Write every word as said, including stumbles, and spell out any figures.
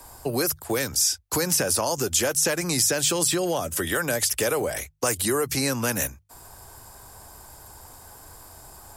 with Quince. Quince has all the jet-setting essentials you'll want for your next getaway, like European linen,